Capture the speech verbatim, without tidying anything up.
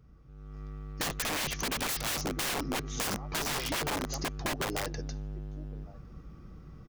Natürlich wurde die Straßenbahn mit Zugpassagieren ins Depot geleitet.